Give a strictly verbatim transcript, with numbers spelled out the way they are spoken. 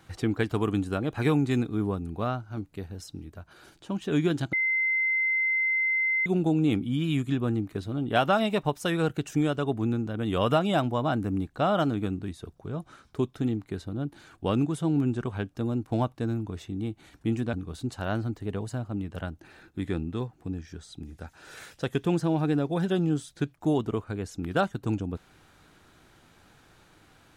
지금까지 더불어민주당의 박용진 의원과 함께했습니다. 청취자 의견 잠깐. 이공공님, 이이육일 번님께서는 야당에게 법사위가 그렇게 중요하다고 묻는다면 여당이 양보하면 안 됩니까? 라는 의견도 있었고요. 도트님께서는 원구성 문제로 갈등은 봉합되는 것이니 민주당 것은 잘한 선택이라고 생각합니다라는 의견도 보내주셨습니다. 자, 교통 상황 확인하고 헤드라인 뉴스 듣고 오도록 하겠습니다. 교통정보.